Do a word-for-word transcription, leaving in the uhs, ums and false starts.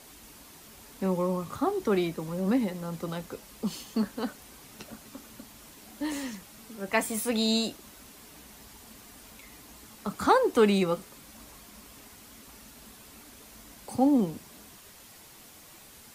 でもこれカントリーとも読めへん、なんとなく昔すぎ。あ、カントリーはコン